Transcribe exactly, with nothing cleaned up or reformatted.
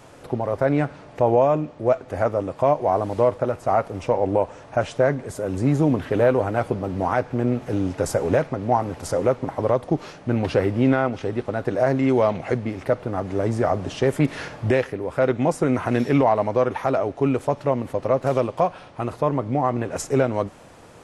مرة ثانية طوال وقت هذا اللقاء وعلى مدار ثلاث ساعات إن شاء الله. هاشتاج اسأل زيزو، من خلاله هناخد مجموعات من التساؤلات، مجموعة من التساؤلات من حضراتكم، من مشاهدينا مشاهدي قناة الأهلي ومحبي الكابتن عبد العزيز عبد الشافي داخل وخارج مصر، إن هننقله على مدار الحلقة وكل فترة من فترات هذا اللقاء هنختار مجموعة من الأسئلة نوجه